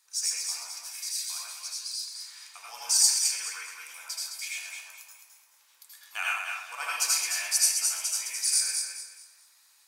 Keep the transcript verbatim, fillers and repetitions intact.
Now, what I need to do next is I need to move this over